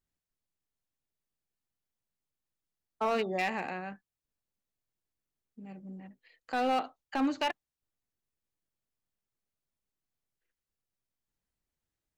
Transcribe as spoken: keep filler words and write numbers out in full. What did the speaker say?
Oh iya, heeh. Benar-benar. Kalau kamu sekarang